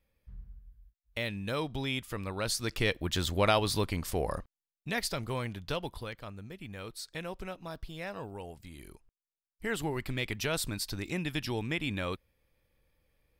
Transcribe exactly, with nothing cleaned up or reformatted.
and no bleed from the rest of the kit, which is what I was looking for. Next, I'm going to double click on the MIDI notes and open up my piano roll view. Here's where we can make adjustments to the individual MIDI note